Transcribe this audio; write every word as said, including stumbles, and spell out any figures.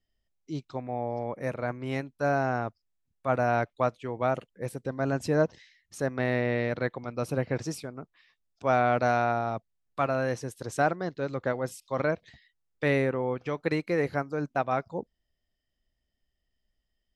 y como herramienta para coadyuvar este tema de la ansiedad, se me recomendó hacer ejercicio, ¿no? Para, para desestresarme, entonces lo que hago es correr, pero yo creí que dejando el tabaco